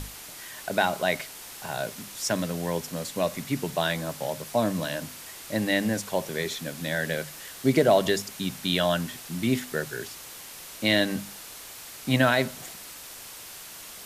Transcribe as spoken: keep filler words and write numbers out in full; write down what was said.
about like uh, some of the world's most wealthy people buying up all the farmland. And then this cultivation of narrative, we could all just eat Beyond Beef burgers. And, you know, I